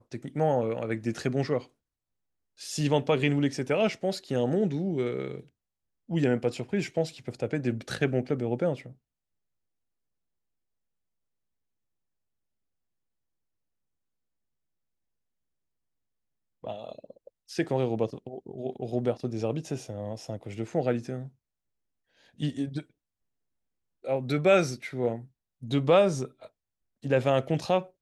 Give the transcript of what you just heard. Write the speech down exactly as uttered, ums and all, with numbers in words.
techniquement, euh, avec des très bons joueurs. S'ils vendent pas Greenwood, et cetera, je pense qu'il y a un monde où euh, où il n'y a même pas de surprise. Je pense qu'ils peuvent taper des très bons clubs européens, tu vois. Bah, tu sais qu'Henri Roberto, Ro- Roberto De Zerbi, tu sais, c'est un, c'est un coach de fou en réalité, hein. Il- il- de, alors de base, tu vois, de base, il avait un contrat